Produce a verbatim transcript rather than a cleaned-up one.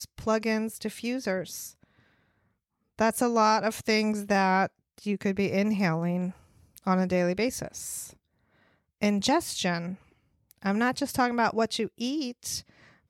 plugins, diffusers. That's a lot of things that you could be inhaling on a daily basis. Ingestion. I'm not just talking about what you eat,